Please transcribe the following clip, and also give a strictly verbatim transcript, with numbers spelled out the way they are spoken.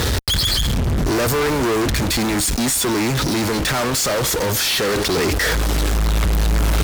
Levering Road continues easterly, leaving town south of Sherritt Lake.